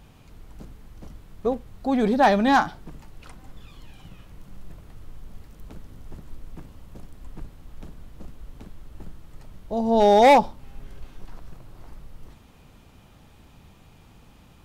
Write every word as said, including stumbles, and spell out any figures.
แล้วกูอยู่ที่ไหนวะเนี่ยโอ้โห